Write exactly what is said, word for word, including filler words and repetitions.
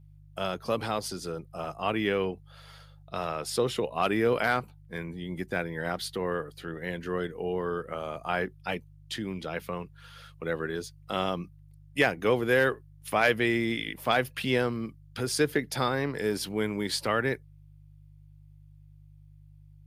Uh, Clubhouse is an uh, audio, uh, social audio app, and you can get that in your app store or through Android or uh, i iTunes, iPhone, whatever it is. Um, yeah, go over there. five p.m. Pacific time is when we start it.